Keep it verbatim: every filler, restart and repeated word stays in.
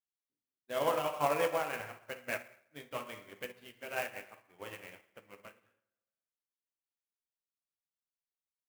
แล้วเราเขาเรียกว่าอะไรนะครับเป็นแบบหนึ่งต่อหนึ่งหรือเป็นทีมก็ได้ไหมครับหรือว่ายังไงครับจำนวนมัน